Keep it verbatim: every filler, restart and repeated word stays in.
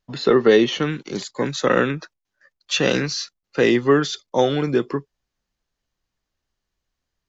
Observation is concerned, chance favours only the